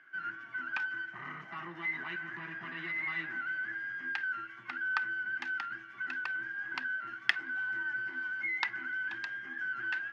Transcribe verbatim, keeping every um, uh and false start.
Pertarungan lain daripada yang lain.